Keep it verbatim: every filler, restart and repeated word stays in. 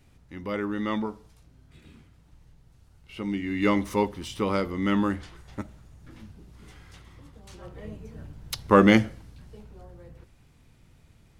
Anybody remember? Some of you young folk that still have a memory. Pardon me?